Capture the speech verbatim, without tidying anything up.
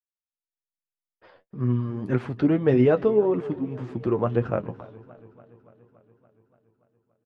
Mm, ¿el futuro inmediato o el fu- un futuro más lejano?